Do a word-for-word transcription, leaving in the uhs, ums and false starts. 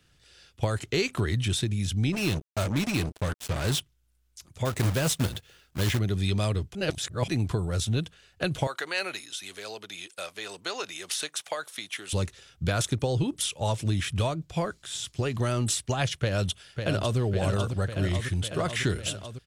Park acreage, a city's median, uh, median park size. Park investment, measurement of the amount of P N I Ps per resident. And park amenities, the availability, availability of six park features like basketball hoops, off-leash dog parks, playgrounds, splash pads, pads and other water and other, recreation and other, structures. And other,